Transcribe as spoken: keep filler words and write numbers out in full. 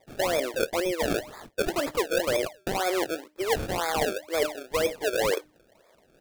friends or anyone, even to women, on these wild, like, regular